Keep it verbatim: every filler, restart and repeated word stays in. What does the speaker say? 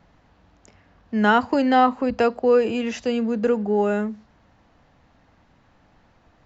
нахуй нахуй такой или что нибудь другое